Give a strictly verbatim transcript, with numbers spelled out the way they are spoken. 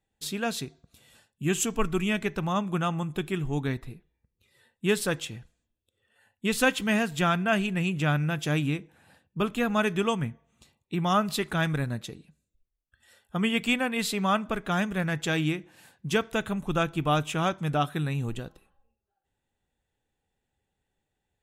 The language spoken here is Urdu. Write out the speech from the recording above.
وسیلہ سے یسوع پر دنیا کے تمام گناہ منتقل ہو گئے تھے۔ یہ سچ ہے۔ یہ سچ محض جاننا ہی نہیں جاننا چاہیے بلکہ ہمارے دلوں میں ایمان سے قائم رہنا چاہیے۔ ہمیں یقیناً اس ایمان پر قائم رہنا چاہیے جب تک ہم خدا کی بادشاہت میں داخل نہیں ہو جاتے۔